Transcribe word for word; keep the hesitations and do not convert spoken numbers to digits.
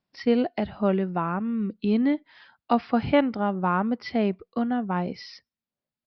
til at holde varmen inde og forhindre varmetab undervejs.